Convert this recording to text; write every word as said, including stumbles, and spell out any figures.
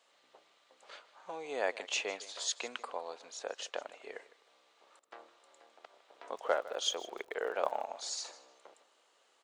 Oh yeah, I can change the skin colors and such down here. Oh crap, that's so weird. Oh.